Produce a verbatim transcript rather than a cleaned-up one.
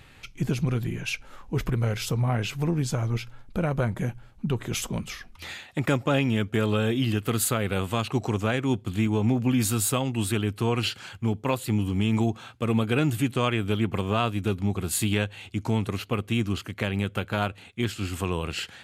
e das moradias. Os primeiros são mais valorizados para a banca do que os segundos. Em campanha pela Ilha Terceira, Vasco Cordeiro pediu a mobilização dos eleitores no próximo domingo para uma grande vitória da liberdade e da democracia e contra os partidos que querem atacar estes valores.